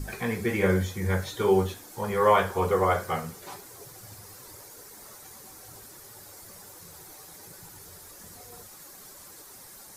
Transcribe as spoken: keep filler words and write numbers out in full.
any videos you have stored on your iPod or iPhone.